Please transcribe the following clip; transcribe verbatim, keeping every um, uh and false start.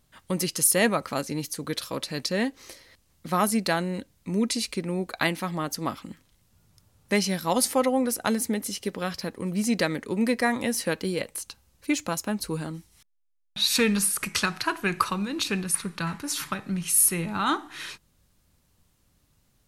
und sich das selber quasi nicht zugetraut hätte, war sie dann mutig genug, einfach mal zu machen. Welche Herausforderung das alles mit sich gebracht hat und wie sie damit umgegangen ist, hört ihr jetzt. Viel Spaß beim Zuhören. Schön, dass es geklappt hat. Willkommen. Schön, dass du da bist. Freut mich sehr.